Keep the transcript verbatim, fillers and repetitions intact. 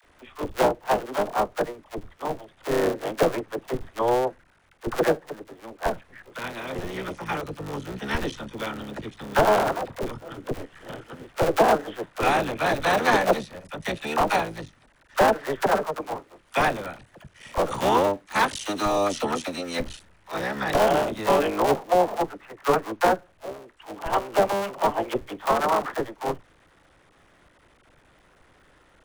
Dificuldade Hazırdan Alparin Tekno, David و تکنو به کل از تلویزیون پخش میشد. بله، یه وقت حرکات موضوعی که نداشتن تو برنامه تکنو. بله بله بله ورزشه. تکنو یه ورزش. ورزش حرکات موضوع. بله بله. خب پخش شد و شما شدین یک آدم مجموعی دیگه. آره نه ماه خود تیترار بود. بعد تو همزمان آهنگ بیتانم هم خیلی بود.